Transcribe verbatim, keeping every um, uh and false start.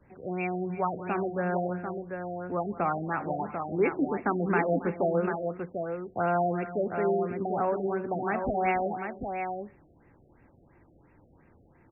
and watch some of the, some of the, well, I'm sorry, not watch, listen to some of my episodes, my episodes, um, especially my old ones about my past, my past.